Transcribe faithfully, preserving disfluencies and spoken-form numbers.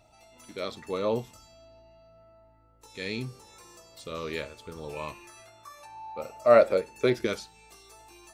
two thousand twelve game. So yeah, it's been a little while. But all right, th thanks guys.